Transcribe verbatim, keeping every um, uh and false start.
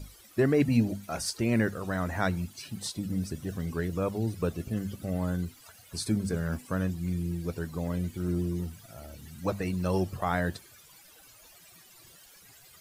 there may be a standard around how you teach students at different grade levels, but depends upon the students that are in front of you, what they're going through, uh, what they know prior to.